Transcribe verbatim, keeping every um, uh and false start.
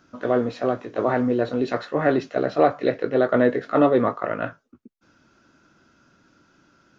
valmis salatite vahel, milles on lisaks rohelistele salatilehtedele ka näiteks kana või makarone.